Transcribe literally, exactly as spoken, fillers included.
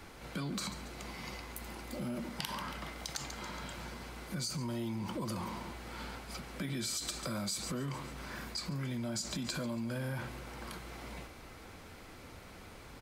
built uh, is the main, or the, the biggest uh, sprue. Some really nice detail on there.